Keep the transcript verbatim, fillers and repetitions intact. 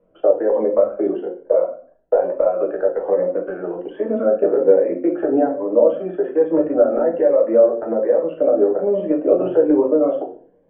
στα οποία έχουν υπάρξει ουσιαστικά εδώ και κάποια χρόνια με την περίοδο του ΣΥΡΙΖΑ, και βέβαια υπήρξε μια γνώση σε σχέση με την ανάγκη αναδιάρθρωσης και αναδιοργάνωσης, γιατί όντως σε λίγο δεν